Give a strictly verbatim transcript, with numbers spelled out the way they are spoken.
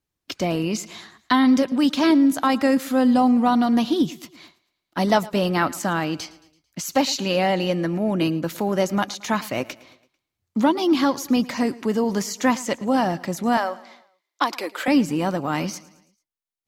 days, and at weekends I go for a long run on the heath. I love being outside, especially early in the morning before there's much traffic. Running helps me cope with all the stress at work as well. I'd go crazy otherwise.